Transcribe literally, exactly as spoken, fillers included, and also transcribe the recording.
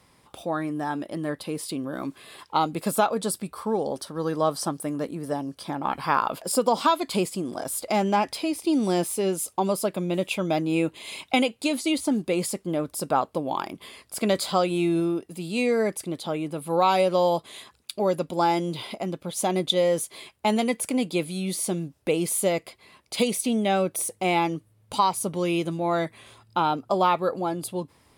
pouring them in their tasting room, um, because that would just be cruel to really love something that you then cannot have. So they'll have a tasting list, and that tasting list is almost like a miniature menu, and it gives you some basic notes about the wine. It's going to tell you the year, it's going to tell you the varietal or the blend and the percentages, and then it's going to give you some basic tasting notes, and possibly the more um, elaborate ones will